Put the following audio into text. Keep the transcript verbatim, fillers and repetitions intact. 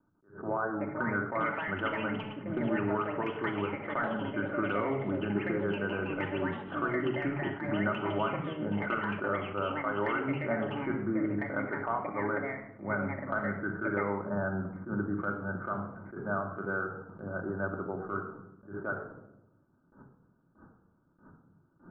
It's why Premier Clark and the government continue to work closely with Prime Minister Trudeau. We've indicated that as, as a trade issue, it should be number one in terms of uh, priority, and it should be at the top of the list when Prime Minister Trudeau and soon-to-be President Trump sit down for their uh, inevitable first discussion.